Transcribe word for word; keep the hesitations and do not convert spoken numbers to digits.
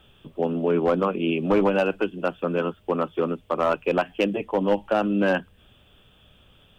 Japón muy bueno y muy buena representación de las Cuatro Naciones para que la gente conozcan uh,